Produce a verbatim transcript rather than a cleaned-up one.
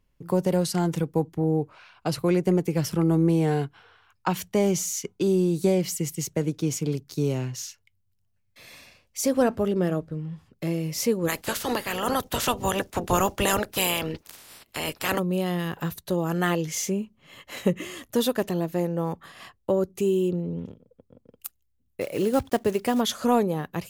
Ειδικότερα ως άνθρωπο που ασχολείται με τη γαστρονομία, αυτές οι γεύσεις της παιδικής ηλικίας? Σίγουρα πολύ μερόπιμο. Ε, σίγουρα. Και όσο μεγαλώνω τόσο πολύ που μπορώ πλέον και ε, κάνω μία αυτοανάλυση, τόσο καταλαβαίνω ότι ε, λίγο από τα παιδικά μας χρόνια